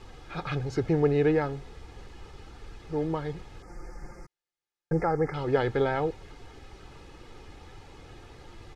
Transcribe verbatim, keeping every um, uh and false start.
อ่านหนังสือพิมพ์วันนี้หรือยังรู้ไหมมันกลายเป็นข่าวใหญ่ไปแล้ว